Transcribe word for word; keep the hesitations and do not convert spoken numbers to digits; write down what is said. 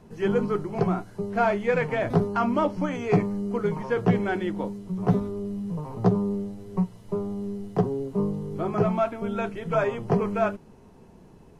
jelen do duguma ka yere ke amma foye ko lo ngise binani ko famala madi willa ki do ay pulota